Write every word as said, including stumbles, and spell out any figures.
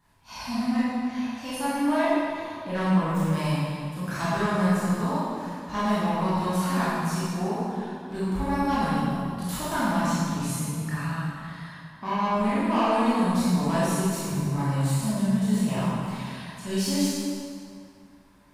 해산물 이런 걸 네, 좀 가벼우면서도 밤에 먹어도 살 안 찌고 그리고 포만감은 있고 또 초장 맛이 또 있으니까 아, 뭐 이런 거 어울리는 음식 뭐가 있을지 궁금하네요. 추천 좀 해주세요. 저희 실